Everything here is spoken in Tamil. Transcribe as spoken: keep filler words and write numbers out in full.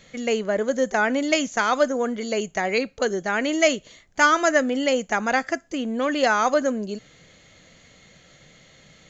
இல்லை வருவது தானில்லை சாவது ஒன்றில்லை தழைப்பது தானில்லை தாமதமில்லை தமரகத்து இன்னொளி ஆவதும் இல்லை.